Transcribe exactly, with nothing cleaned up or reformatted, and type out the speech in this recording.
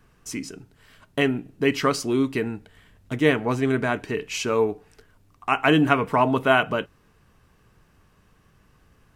season. And they trust Luke, and again, wasn't even a bad pitch. So I, I didn't have a problem with that, but